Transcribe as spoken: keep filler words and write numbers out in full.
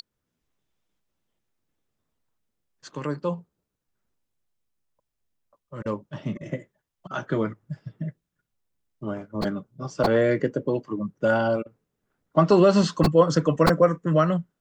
¿Es correcto? Pero, ah, qué bueno. Bueno, bueno, vamos a ver qué te puedo preguntar. ¿Cuántos huesos compo- se compone el cuerpo humano?